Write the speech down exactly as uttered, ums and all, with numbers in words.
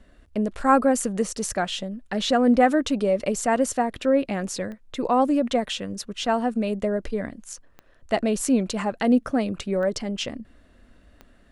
In the progress of this discussion, I shall endeavor to give a satisfactory answer to all the objections which shall have made their appearance, that may seem to have any claim to your attention.